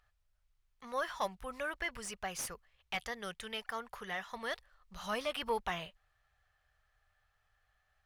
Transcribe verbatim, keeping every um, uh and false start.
মই সম্পূৰ্ণৰূপে বুজি পাইছোঁ। এটা নতুন একাউণ্ট খোলাৰ সময়ত ভয় লাগিবও পাৰে।